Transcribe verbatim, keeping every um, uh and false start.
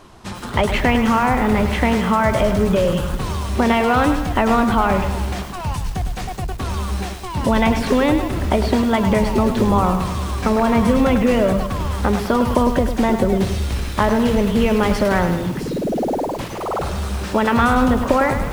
I train hard and I train hard every day. When I run, I run hard. When I swim, I swim like there's no tomorrow. And when I do my drill, I'm so focused mentally, I don't even hear my surroundings. When I'm out on the court,